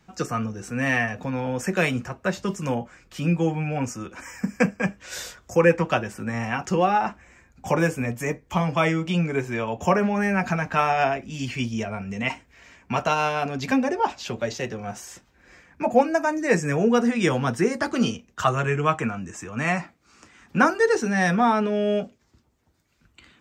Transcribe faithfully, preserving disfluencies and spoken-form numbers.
ッチョさんのですね、この世界にたった一つのキングオブモンス。これとかですね。あとは、これですね。絶版ファイブキングですよ。これもね、なかなかいいフィギュアなんでね。また、あの、時間があれば紹介したいと思います。まあ、こんな感じでですね、大型フィギュアをまあ贅沢に飾れるわけなんですよね。なんでですね、まあ、あの、